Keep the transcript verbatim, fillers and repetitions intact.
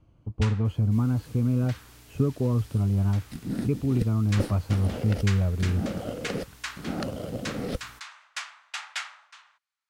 por dos hermanas gemelas sueco-australianas que publicaron el pasado siete de abril.